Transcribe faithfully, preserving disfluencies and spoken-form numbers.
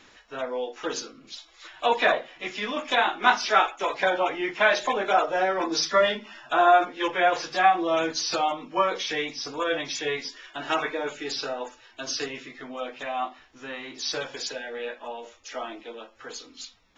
they're all prisms. Okay, if you look at mathstrap dot co dot U K, it's probably about there on the screen, um, you'll be able to download some worksheets, some learning sheets, and have a go for yourself and see if you can work out the surface area of triangular prisms.